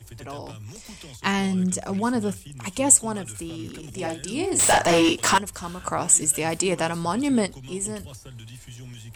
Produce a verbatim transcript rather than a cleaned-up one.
at all. And one of the, I guess one of the, the ideas that they kind of come across is the idea that a monument isn't